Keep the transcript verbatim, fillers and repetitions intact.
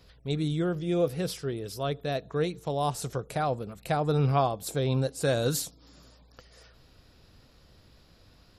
Maybe your view of history is like that great philosopher Calvin, of Calvin and Hobbes fame, that says,